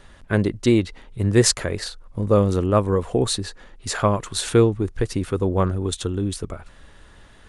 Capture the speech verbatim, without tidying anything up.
And it did in this case, although as a lover of horses his heart was filled with pity for the one who was to lose the battle.